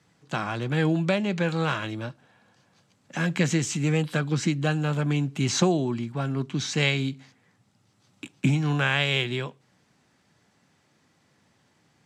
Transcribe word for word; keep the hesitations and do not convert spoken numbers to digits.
tale, ma è un bene per l'anima, anche se si diventa così dannatamente soli quando tu sei in un aereo